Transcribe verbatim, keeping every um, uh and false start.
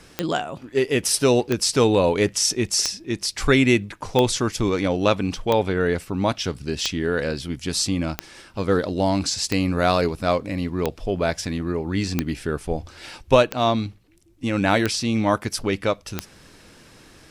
low. It, it's still it's still low. It's it's it's traded closer to you know eleven, twelve area for much of this year, as we've just seen a, a very a long sustained rally without any real pullbacks, any real reason to be fearful. But um, you know now you're seeing markets wake up to the